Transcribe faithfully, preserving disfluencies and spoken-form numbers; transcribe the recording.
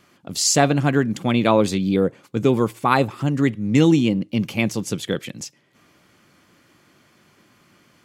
of seven hundred twenty dollars a year with over five hundred million in canceled subscriptions.